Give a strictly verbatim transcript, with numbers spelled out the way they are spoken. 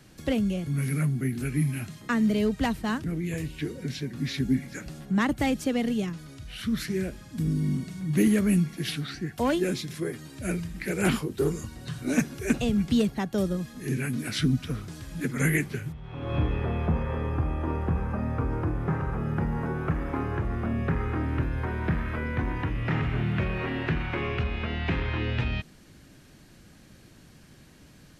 Prenger. Una gran bailarina. Andreu Plaza. No había hecho el servicio militar. Marta Echeverría. Sucia, mmm, bellamente sucia. Hoy ya se fue al carajo todo. Empieza todo. Eran asuntos de bragueta.